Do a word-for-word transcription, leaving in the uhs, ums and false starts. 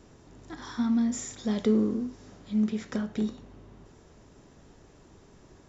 Hummus Ladoo and Beef Galbi